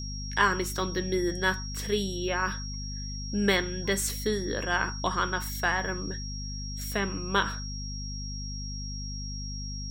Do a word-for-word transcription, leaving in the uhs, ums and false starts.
Aniston Demina trea, Mendes fyra och Hanna Färm femma.